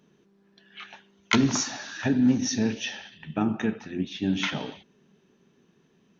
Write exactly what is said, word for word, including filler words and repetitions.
Please help me search the Bunker television show.